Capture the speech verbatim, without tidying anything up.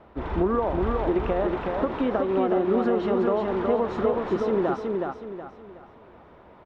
물로, 물로 이렇게, 이렇게 흡기 다기관의 누설 시험도 해볼 수도 있습니다. 있습니다.